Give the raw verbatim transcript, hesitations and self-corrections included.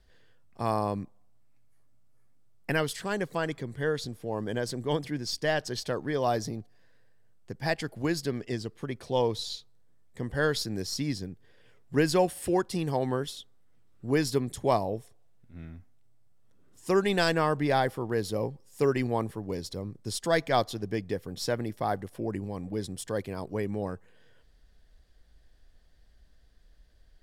Um, and I was trying to find a comparison for him, and as I'm going through the stats, I start realizing that Patrick Wisdom is a pretty close comparison this season. Rizzo, fourteen homers, Wisdom, twelve. Mm. thirty-nine R B I for Rizzo, thirty-one for Wisdom. The strikeouts are the big difference, seventy-five to forty-one. Wisdom striking out way more.